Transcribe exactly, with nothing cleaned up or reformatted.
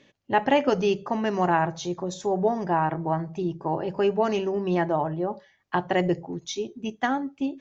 La prego di commemorarci col suo buon garbo antico e coi buoni lumi ad olio, a tre beccucci, di tanti